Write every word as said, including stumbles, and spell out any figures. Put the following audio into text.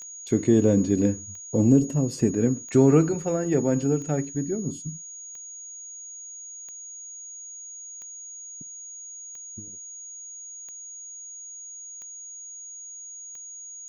Çok eğlenceli. Onları tavsiye ederim. Joe Rogan falan yabancıları takip ediyor musun?